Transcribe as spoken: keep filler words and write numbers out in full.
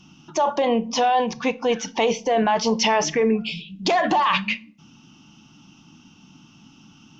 looked up and turned quickly to face them, imagined Tara screaming, "Get back!"